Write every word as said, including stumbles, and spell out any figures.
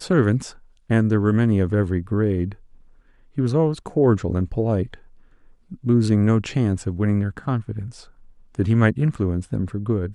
servants, and there were many of every grade. He was always cordial and polite, losing no chance of winning their confidence, that he might influence them for good.